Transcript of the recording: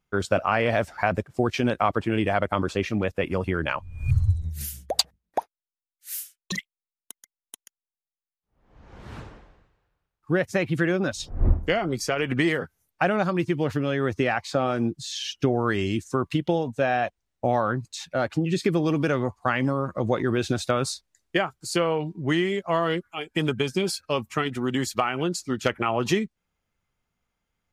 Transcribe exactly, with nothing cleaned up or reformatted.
that I have had the fortunate opportunity to have a conversation with that you'll hear now. Rick, thank you for doing this. Yeah, I'm excited to be here. I don't know how many people are familiar with the Axon story. For people that aren't, uh, can you just give a little bit of a primer of what your business does? Yeah, so we are in the business of trying to reduce violence through technology.